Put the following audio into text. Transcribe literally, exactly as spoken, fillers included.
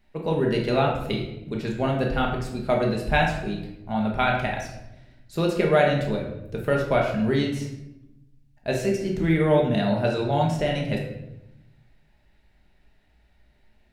Political radiculopathy, which is one of the topics we covered this past week on the podcast. So let's get right into it. The first question reads, a sixty-three-year-old male has a long-standing history